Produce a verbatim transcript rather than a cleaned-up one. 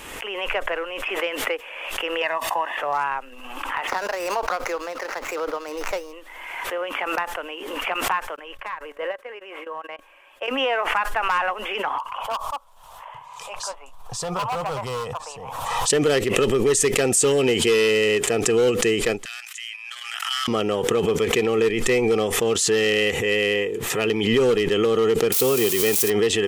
clinica per un incidente che mi ero occorso a, a Sanremo proprio mentre facevo Domenica In, avevo inciampato nei, inciampato nei cavi della televisione e mi ero fatta male a un ginocchio. E così. Sembra proprio che sì. Sembra che proprio queste canzoni che tante volte i cantanti amano proprio perché non le ritengono forse eh, fra le migliori del loro repertorio diventano invece le